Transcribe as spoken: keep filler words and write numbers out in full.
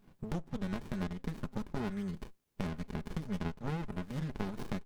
beaucoup de nationalités se retrouvent à Munich, et avec la crise migratoire, la ville a aussi